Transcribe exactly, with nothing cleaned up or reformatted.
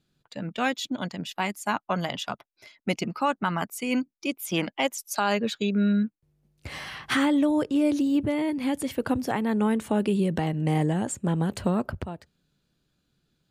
im deutschen und im Schweizer Onlineshop. Mit dem Code Mama zehn, die zehn als Zahl geschrieben. Hallo ihr Lieben, herzlich willkommen zu einer neuen Folge hier bei Mellas Mama Talk Podcast.